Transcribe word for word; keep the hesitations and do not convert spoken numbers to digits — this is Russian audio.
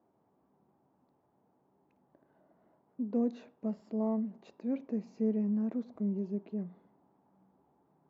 дочь посла четвертая серия на русском языке